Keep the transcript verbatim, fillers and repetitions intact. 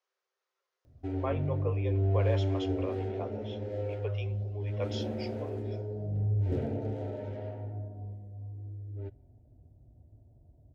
Mai no calien quaresmes predicades, ni patir incomoditats sensuals.